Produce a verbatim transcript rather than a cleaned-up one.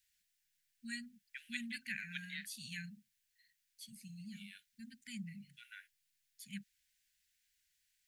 Quên, quên biết cả chị chị gì nhỉ? Quên mất tên này. Chị đẹp.